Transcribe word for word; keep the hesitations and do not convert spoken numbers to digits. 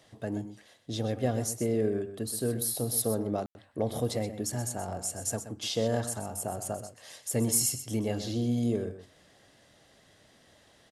compagnie. J'aimerais bien rester euh, tout seul sans son animal. L'entretien et tout ça, ça, ça, ça coûte cher, ça, ça, ça, ça nécessite de l'énergie. Euh,